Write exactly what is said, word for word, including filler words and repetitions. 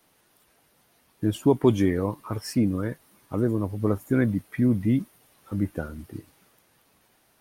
Nel suo apogeo, Arsinoe aveva una popolazione di più di abitanti.